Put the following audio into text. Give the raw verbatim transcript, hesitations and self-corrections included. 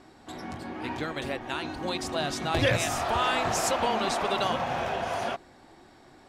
McDermott had nine points last night yes. and finds Sabonis for the dunk.